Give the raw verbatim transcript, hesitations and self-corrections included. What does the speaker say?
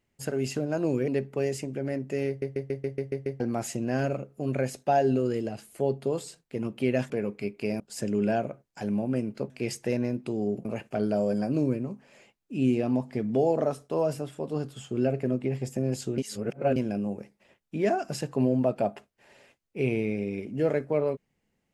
servicio en la nube, donde puedes simplemente almacenar un respaldo de las fotos que no quieras, pero que queden celular al momento, que estén en tu respaldado en la nube, ¿no? Y digamos que borras todas esas fotos de tu celular que no quieres que estén en el celular y en la nube. Y ya haces como un backup. Eh, yo recuerdo